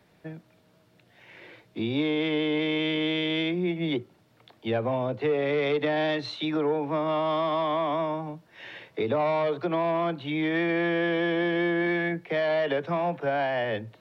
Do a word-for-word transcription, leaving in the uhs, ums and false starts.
Et il y ventait d'un si gros vent, et lorsque mon Dieu, quelle tempête,